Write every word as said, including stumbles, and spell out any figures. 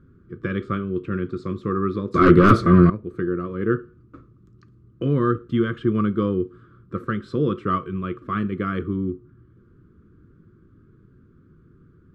If that excitement will turn into some sort of results, I guess. I don't know. We'll figure it out later. Or do you actually want to go the Frank Solich route and like find a guy who